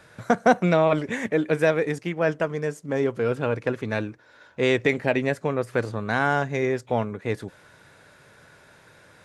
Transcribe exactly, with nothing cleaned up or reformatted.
No, el- el- o sea, es que igual también es medio peor saber que al final eh, te encariñas con los personajes, con Jesús